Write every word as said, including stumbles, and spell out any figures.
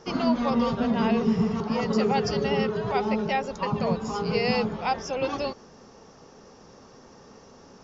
Din nou codul penal e ceva ce ne afectează pe toți. E absolut